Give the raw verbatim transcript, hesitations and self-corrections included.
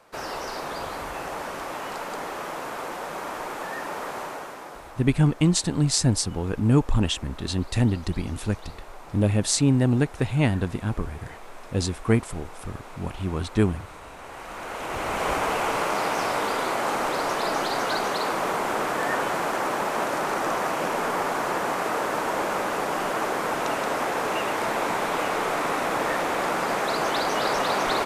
They become instantly sensible that no punishment is intended to be inflicted, and I have seen them lick the hand of the operator, as if grateful for what he was doing.